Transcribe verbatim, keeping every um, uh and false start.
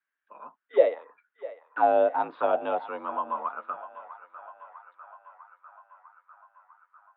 For? Yeah, yeah, yeah, yeah. Uh, and started nurturing my mum or whatever.